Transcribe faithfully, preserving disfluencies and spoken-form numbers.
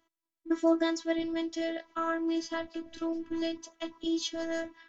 Before guns were invented, armies had to throw bullets at each other.